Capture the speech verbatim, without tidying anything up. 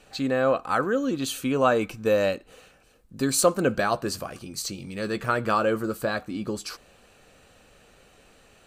You know, I really just feel like that there's something about this Vikings team. You know, they kind of got over the fact the Eagles... Tr-